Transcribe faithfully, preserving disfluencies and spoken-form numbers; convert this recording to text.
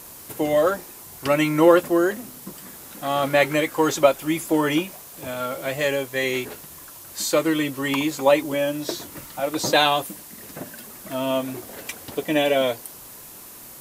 For running northward, uh, magnetic course about three forty, uh, ahead of a southerly breeze, light winds out of the south, um, looking at a